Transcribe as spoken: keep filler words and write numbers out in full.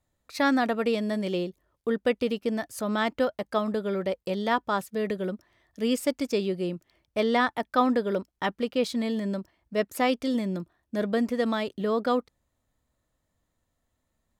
രക്ഷാനടപടിയെന്ന നിലയിൽ ഉൾപ്പെട്ടിരിക്കുന്ന സൊമാറ്റോ അക്കൗണ്ടുകളുടെ എല്ലാ പാസ്വേഡുകളും റീസെറ്റ് ചെയ്യുകയും എല്ലാ അക്കൗണ്ടുകളും ആപ്ലിക്കേഷനിൽ നിന്നും വെബ്സൈറ്റിൽ നിന്നും നിർബന്ധിതമായി ലോഗ് ഔട്ട്